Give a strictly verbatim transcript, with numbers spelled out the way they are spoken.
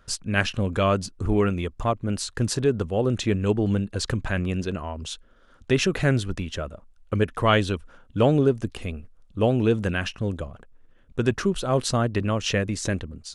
National Guards who were in the apartments considered the volunteer noblemen as companions in arms. They shook hands with each other, amid cries of, "Long live the King! Long live the National Guard!" But the troops outside did not share these sentiments.